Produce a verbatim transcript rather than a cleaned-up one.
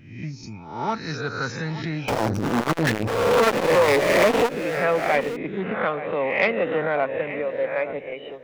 What is the percentage of held by the Security Council and the General Assembly of the United Nations?